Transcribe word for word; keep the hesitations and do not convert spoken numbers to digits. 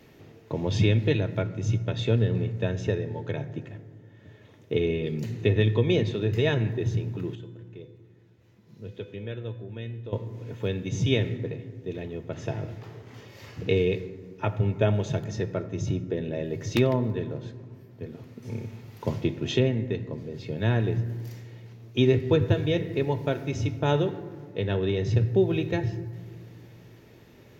como siempre, la participación en una instancia democrática. Eh, desde el comienzo, desde antes incluso, porque nuestro primer documento fue en diciembre del año pasado. Eh, apuntamos a que se participe en la elección de los, de los constituyentes, convencionales, y después también hemos participado en audiencias públicas